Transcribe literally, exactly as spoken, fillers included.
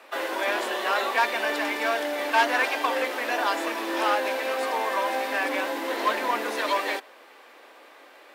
क्या कहना चाहेंगे? और कहा जा रहा है कि पब्लिक विनर आसिम था लेकिन उसको रॉन्ग दिखाया गया। What do you want to say about it?